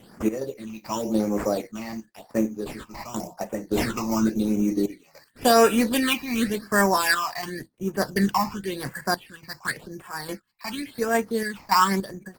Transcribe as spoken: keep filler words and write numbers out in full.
did, and he called me and was like, man, I think this is the song. I think this is the one that me and you do together. So you've been making music for a while, and you've been also doing it professionally for quite some time. How do you feel like your sound and